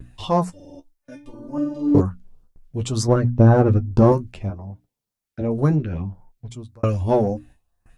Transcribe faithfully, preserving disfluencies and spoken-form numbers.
hovel at the one door, which was like that of a dog kennel, and a window, which was but a hole.